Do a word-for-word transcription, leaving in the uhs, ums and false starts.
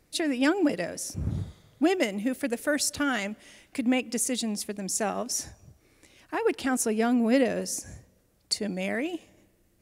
These are the young widows, women who for the first time could make decisions for themselves. I would counsel young widows to marry,